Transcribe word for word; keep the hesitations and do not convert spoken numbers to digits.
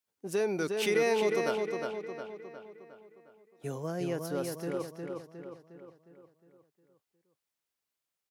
全部きれい事だ。弱いやつは捨てろ。